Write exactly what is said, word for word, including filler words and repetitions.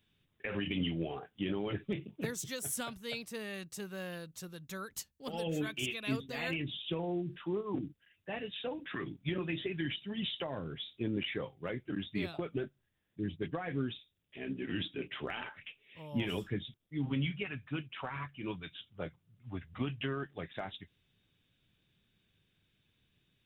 everything you want. You know what I mean? There's just something to, to the to the dirt when oh, the trucks it, get out it, there. That is so true. That is so true. You know, they say there's three stars in the show, right? There's the yeah. equipment, there's the drivers, and there's the track. Oh. You know, because when you get a good track, you know, that's like with good dirt, like Saskatoon.